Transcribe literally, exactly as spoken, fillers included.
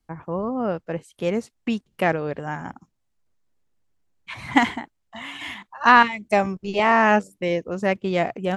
Ajo, pero es que eres pícaro, ¿verdad? Ah, cambiaste. O sea que ya, ya